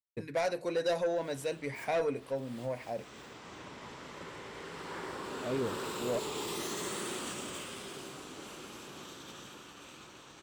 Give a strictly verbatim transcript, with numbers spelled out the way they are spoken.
ان بعد كل ده هو مازال بيحاول يقاوم ان هو يحارب. ايوه هو